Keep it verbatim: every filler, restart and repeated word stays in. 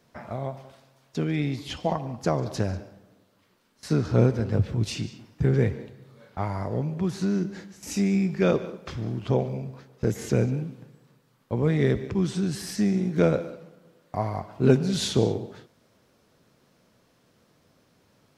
哦，这位创造者是何等的福气，对不对？啊，我们不是信一个普通的神，我们也不是信一个啊人手